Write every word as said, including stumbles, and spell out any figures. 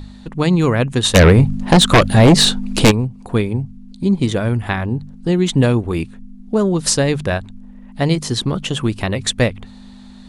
But when your adversary has got ace, king, queen in his own hand, there is no weak. Well, we've saved that, and it's as much as we can expect.